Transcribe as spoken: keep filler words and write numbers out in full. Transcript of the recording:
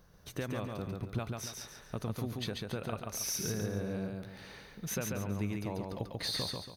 riktiga möten på plats, att de fortsätter att eh, sända dem digitalt också.